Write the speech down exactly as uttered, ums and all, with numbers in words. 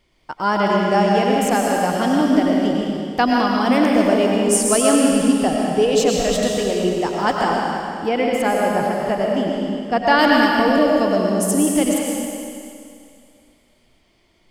ಆರರಿಂದ ಎರಡು ಸಾವಿರದ ಹನ್ನೊಂದರಲ್ಲಿ ತಮ್ಮ ಮರಣದವರೆಗೂ ಸ್ವಯಂ ವಿಹಿತ ದೇಶಭ್ರಷ್ಟತೆಯಲ್ಲಿದ್ದ ಆತ ಎರಡು ಸಾವಿರದ ಹತ್ತರಲ್ಲಿ ಕತಾರಿನ ಪೌರತ್ವವನ್ನು ಸ್ವೀಕರಿಸಿದ